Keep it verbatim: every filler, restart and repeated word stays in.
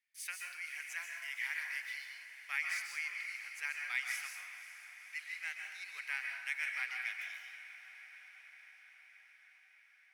सन् दुई हजार एघारदेखि बाइस मई दुई हजार बाइससम्म दिल्लीमा तीनवटा नगरपालिका थिए।